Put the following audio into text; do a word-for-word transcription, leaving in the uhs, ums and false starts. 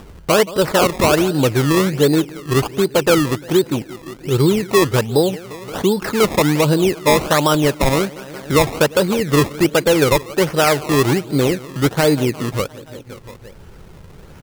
अप्रसारकारी मधुमेह जनित दृष्टिपटल विकृति, रुई के धब्बों, सूक्ष्म संवहनी असामान्यताएं या सतही दृष्टिपटल रक्तस्राव के रूप में दिखाई देती है।